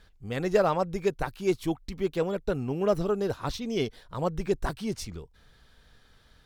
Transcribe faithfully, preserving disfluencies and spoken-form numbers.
Manager আমার দিকে তাকিয়ে চোখ টিপে কেমন একটা নোংরা ধরনের হাসি নিয়ে আমার দিকে তাকিয়ে ছিল।